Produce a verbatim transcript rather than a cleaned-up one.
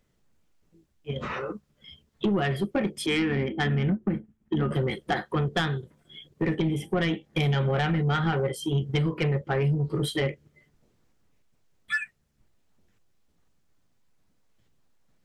Entiendo. Igual súper chévere, al menos pues lo que me estás contando. Pero quien dice por ahí, enamórame más a ver si dejo que me pagues un crucero.